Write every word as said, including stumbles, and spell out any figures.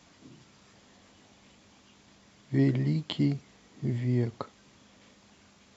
великий век